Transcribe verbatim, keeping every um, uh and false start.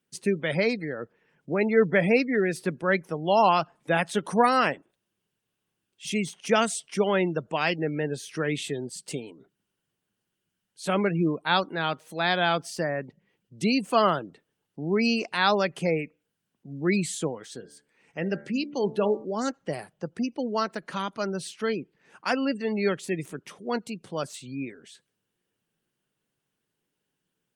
to behavior. When your behavior is to break the law, that's a crime. She's just joined the Biden administration's team. Somebody who out and out, flat out said, defund, reallocate resources. And the people don't want that. The people want the cop on the street. I lived in New York City for twenty plus years.